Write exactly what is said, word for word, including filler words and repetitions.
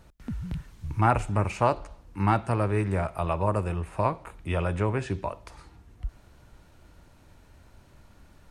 Març marçot, mata la vella a la vora del foc i a la jove si pot.